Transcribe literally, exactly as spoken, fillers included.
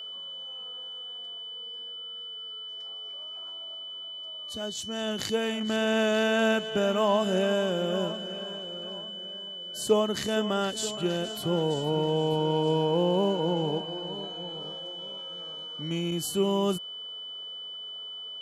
چشم خیمه به راه سرخ مشک تو میسوز